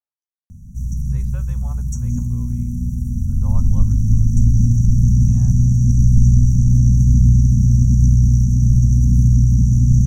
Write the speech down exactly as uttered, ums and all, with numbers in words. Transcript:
They said they wanted to make a movie, a dog lovers movie, and